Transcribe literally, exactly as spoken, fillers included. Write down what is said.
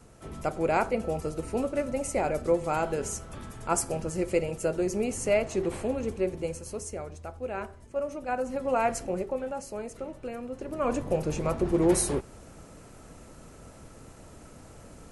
Da Purata, em contas do Fundo Previdenciário aprovadas. As contas referentes a dois mil e sete do Fundo de Previdência Social de Itapurá foram julgadas regulares com recomendações pelo Pleno do Tribunal de Contas de Mato Grosso.